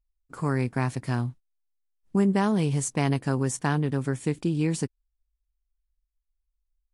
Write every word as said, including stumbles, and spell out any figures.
Coreográfico. When Ballet Hispánico was founded over fifty years ago,